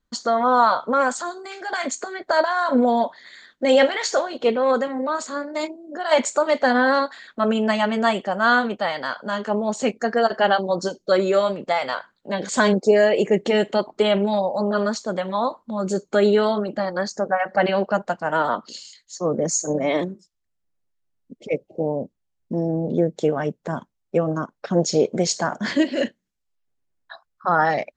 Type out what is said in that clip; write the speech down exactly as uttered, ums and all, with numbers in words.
人は、まあ、さんねんぐらい勤めたら、もう、ね、辞める人多いけど、でも、まあ、さんねんぐらい勤めたら、ま、みんな辞めないかなみたいな。なんかもうせっかくだからもうずっといようみたいな。なんか産休、育休取って、もう女の人でも、もうずっといようみたいな人がやっぱり多かったから、そうですね。結構、うん、勇気湧いたような感じでした。はい。